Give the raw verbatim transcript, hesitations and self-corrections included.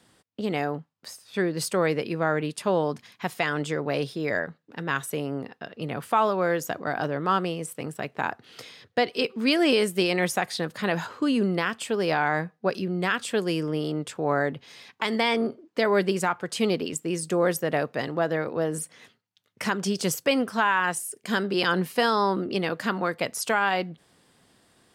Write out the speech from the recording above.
you know, through the story that you've already told, have found your way here, amassing, uh, you know, followers that were other mommies, things like that. But it really is the intersection of kind of who you naturally are, what you naturally lean toward. And then there were these opportunities, these doors that open, whether it was come teach a spin class, come be on film, you know, come work at Stride.